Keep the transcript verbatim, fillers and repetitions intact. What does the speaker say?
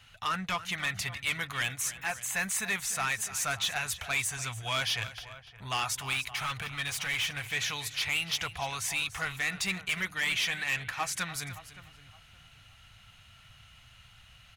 Undocumented immigrants at sensitive sites such as places of worship. Last week, Trump administration officials changed a policy preventing immigration and customs enforcement